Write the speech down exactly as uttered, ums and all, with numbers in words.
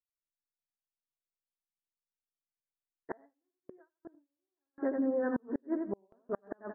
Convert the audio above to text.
As meninas muito de boa,